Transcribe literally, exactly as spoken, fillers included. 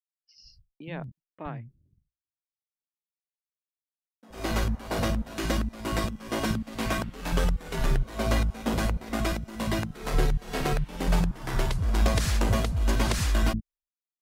Yeah, bye.